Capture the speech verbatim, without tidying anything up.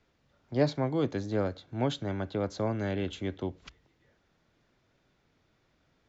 Я смогу это сделать. Мощная мотивационная речь youtube